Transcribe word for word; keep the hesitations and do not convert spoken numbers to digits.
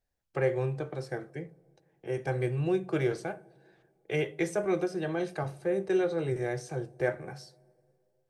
pregunta para hacerte, eh, también muy curiosa. Eh, esta pregunta se llama el café de las realidades alternas.